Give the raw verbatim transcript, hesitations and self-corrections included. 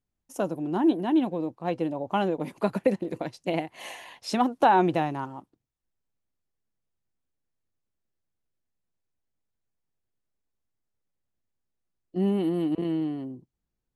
さとかも何、何のことを書いてるのか分からないとこよく書かれたりとかして、しまったよみたいな。うんうんうん。